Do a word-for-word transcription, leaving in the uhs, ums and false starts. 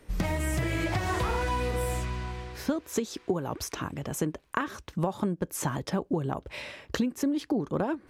vierzig Urlaubstage, das sind acht Wochen bezahlter Urlaub. Klingt ziemlich gut, oder?